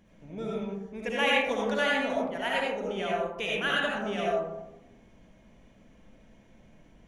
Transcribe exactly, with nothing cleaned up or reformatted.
มึงมึงจะไล่คนก็ไล่หมดอย่าไล่ให้คนเดียวเก่งมากแค่คนเดียว